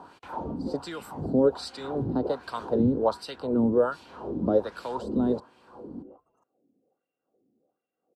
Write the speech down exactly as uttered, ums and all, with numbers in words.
City of Cork Steel Packet Company was taken over by the Coastline